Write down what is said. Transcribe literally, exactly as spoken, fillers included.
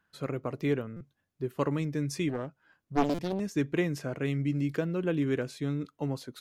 se repartieron, de forma intensiva, boletines de prensa reivindicando la liberación homosexual.